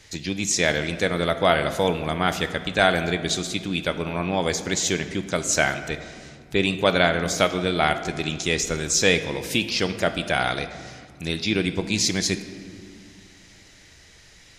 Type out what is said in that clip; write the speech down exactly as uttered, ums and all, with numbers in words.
giudiziaria, all'interno della quale la formula mafia capitale andrebbe sostituita con una nuova espressione più calzante per inquadrare lo stato dell'arte dell'inchiesta del secolo, fiction capitale. Nel giro di pochissime settimane